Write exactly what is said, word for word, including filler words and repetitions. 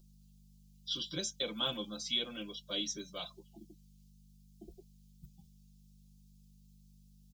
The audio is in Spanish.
Sus tres hermanos nacieron en los Países Bajos.